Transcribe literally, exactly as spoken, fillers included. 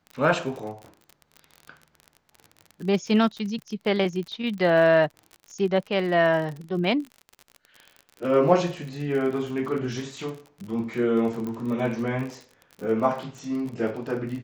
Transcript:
Ouais, je comprends. Mais sinon, tu dis que tu fais les études, euh, c'est dans quel euh, domaine? Euh, moi, j'étudie euh, dans une école de gestion. Donc, euh, on fait beaucoup de management, euh, marketing, de la comptabilité.